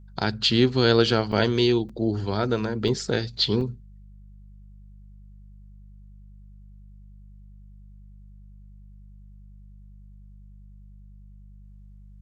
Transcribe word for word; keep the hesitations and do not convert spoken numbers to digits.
Ativa, ela já vai meio curvada, né? Bem certinho.